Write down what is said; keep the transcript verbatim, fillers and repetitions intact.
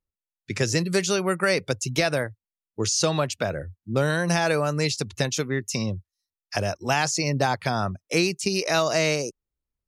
Because individually we're great, but together we're so much better. Learn how to unleash the potential of your team at Atlassian dot com. A T L A